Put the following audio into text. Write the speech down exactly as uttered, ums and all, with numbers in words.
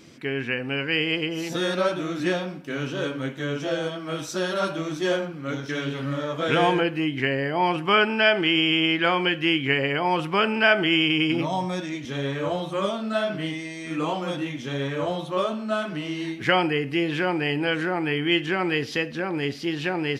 que j'aimerais. C'est la douzième que j'aime, que j'aime, c'est la douzième que j'aimerais. L'on me dit que j'ai onze bonnes amies, l'on me dit que j'ai onze bonnes amies. L'on me dit que j'ai onze bonnes amies, l'on me dit que j'ai onze bonnes amies. J'en ai dix, j'en ai neuf, j'en ai huit, j'en ai sept, j'en ai six, j'en ai